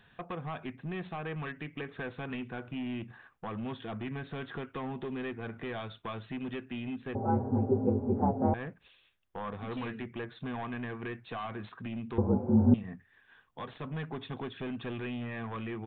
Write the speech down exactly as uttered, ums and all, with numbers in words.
पर हाँ, इतने सारे मल्टीप्लेक्स ऐसा नहीं था कि ऑलमोस्ट अभी मैं सर्च करता हूँ तो मेरे घर के आसपास ही मुझे तीन से पाँच मल्टीप्लेक्स दिखाता है, और हर मल्टीप्लेक्स में ऑन एन एवरेज चार स्क्रीन तो होती ही हैं, और सब में कुछ न कुछ फिल्म चल रही हैं, हॉलीवुड